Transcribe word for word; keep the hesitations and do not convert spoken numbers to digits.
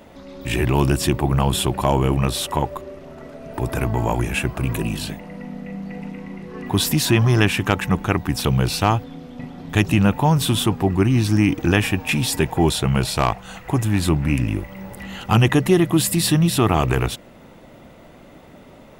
Želodec je pognal sokove v naskok. Potreboval je še prigrize. Kosti so imele še kakšno krpico mesa, kajti na koncu so pogrizli le še čiste kose mesa, kot v izobilju. A nekatere kosti se niso rade razpustile.